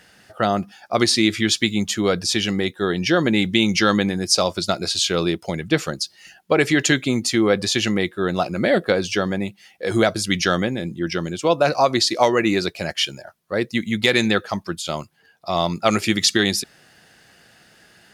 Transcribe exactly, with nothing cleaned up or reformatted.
background. Obviously, if you're speaking to a decision maker in Germany, being German in itself is not necessarily a point of difference. But if you're talking to a decision maker in Latin America as Germany, who happens to be German and you're German as well, that obviously already is a connection there, right? You you get in their comfort zone. Um, I don't know if you've experienced it.